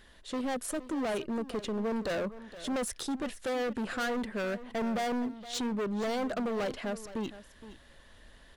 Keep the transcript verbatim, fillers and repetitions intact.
She had set the light in the kitchen window. She must keep it fair behind her, and then she would land on the lighthouse beach.